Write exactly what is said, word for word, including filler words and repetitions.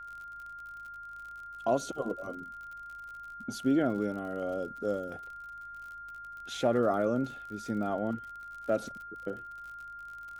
Also, um, speaking of Leonardo, uh, the Shutter Island. Have you seen that one? That's